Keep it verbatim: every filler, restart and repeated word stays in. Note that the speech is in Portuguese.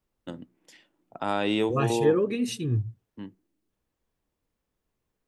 Aí eu vou. Lacheiro ou Genshin? Hum.